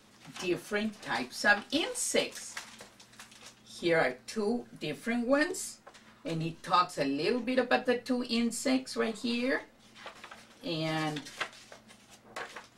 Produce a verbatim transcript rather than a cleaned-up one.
different types of insects. Here are two different ones, and it talks a little bit about the two insects right here. And